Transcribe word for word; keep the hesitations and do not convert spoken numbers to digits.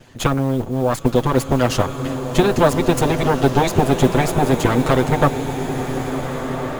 O ascultătoare spune așa: ce le transmiteți elevilor de doisprezece treisprezece ani care trebuie